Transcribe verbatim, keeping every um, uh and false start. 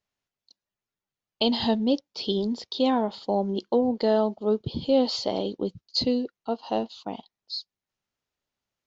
In her mid-teens, Kiara formed the all-girl group Hearsay with two of her friends.